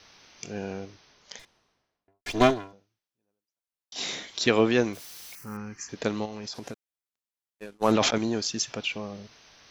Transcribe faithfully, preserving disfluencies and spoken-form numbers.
Euh, au final, euh, qui reviennent. Euh, c'est tellement, ils sont tellement loin de leur famille aussi, c'est pas toujours. Euh,